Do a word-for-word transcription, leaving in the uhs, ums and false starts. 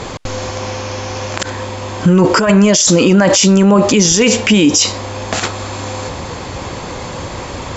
Ну, конечно, иначе не мог и жить пить.